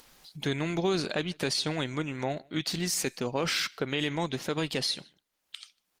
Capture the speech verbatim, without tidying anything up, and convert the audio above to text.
De nombreuses habitations et monuments utilisent cette roche comme élément de fabrication.